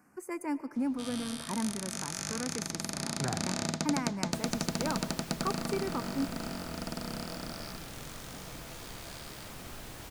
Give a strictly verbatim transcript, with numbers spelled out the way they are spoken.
싸지 않고 그냥 보관하면 바람 들어도 맛이 떨어질 수 있어요. 네. 하나하나 싸주시고요. 껍질을 벗긴